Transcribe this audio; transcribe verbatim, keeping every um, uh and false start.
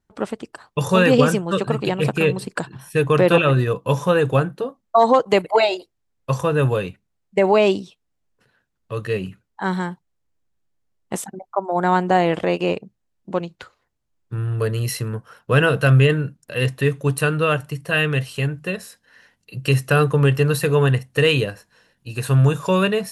Profética. ¿Ojo Son de viejísimos, cuánto? yo creo Es que que, ya no es sacan que música, se cortó el pero audio. ¿Ojo de cuánto? Ojo de Buey, Ojo de buey. de Buey, Ok. ajá, es también como una banda de reggae bonito. Mm, buenísimo. Bueno, también estoy escuchando artistas emergentes que están convirtiéndose como en estrellas y que son muy jóvenes